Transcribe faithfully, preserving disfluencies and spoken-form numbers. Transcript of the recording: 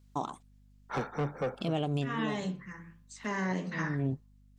อ่ะ ใช่ environment ด้วยค่ะใช่อืค่ะม